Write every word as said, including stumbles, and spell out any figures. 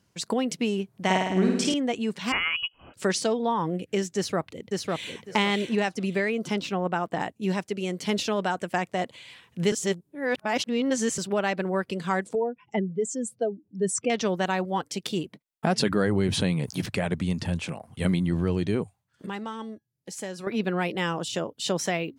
there's going to be that routine that you've had for so long is disrupted, disrupted, disrupted. And you have to be very intentional about that. You have to be intentional about the fact that this is, this is what I've been working hard for, and this is the, the schedule that I want to keep. That's a great way of saying it. You've got to be intentional. I mean, you really do. My mom says, or even right now, she'll she'll say,